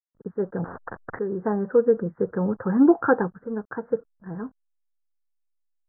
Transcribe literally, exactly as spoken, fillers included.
있을 경우, 그 이상의 소득이 있을 경우 더 행복하다고 생각하시나요?